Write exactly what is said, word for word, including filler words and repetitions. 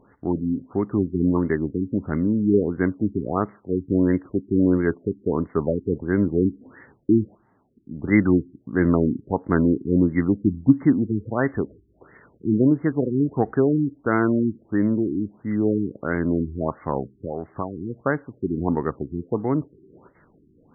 wo die Fotosendung der gesamten Familie, sämtliche Erstsprechungen, Quittungen, Rezepte und so weiter drin sind. Ich drehe durch, wenn mein Portemonnaie eine gewisse Dicke überschreitet. Und wenn ich jetzt reingucke, dann finde ich hier einen H V V V-Ausweis für den Hamburger Verkehrsverbund.